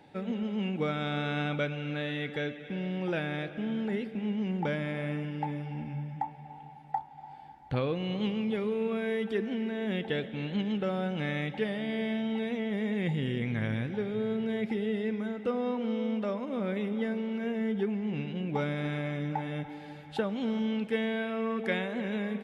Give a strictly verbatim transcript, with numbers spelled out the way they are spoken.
Hòa bình này cực lạc niết bàn. Thượng nhu chính trật đoan trang, hiền lương khiêm tôn đổi nhân dung hòa. Sống cao cả